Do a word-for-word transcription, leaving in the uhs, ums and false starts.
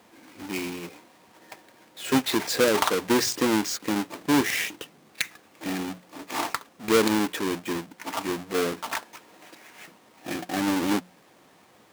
the switch itself, that these things can push and get into your, your board. And I mean,